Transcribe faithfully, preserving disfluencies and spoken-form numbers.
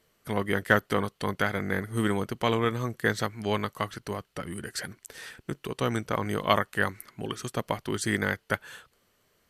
teknologian käyttöönottoon tähdänneen hyvinvointipalveluiden hankkeensa vuonna kaksituhattayhdeksän. Nyt tuo toiminta on jo arkea. Mullistus tapahtui siinä, että